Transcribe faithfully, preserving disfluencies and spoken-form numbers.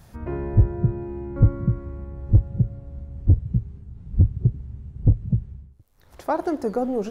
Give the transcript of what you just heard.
W czwartym tygodniu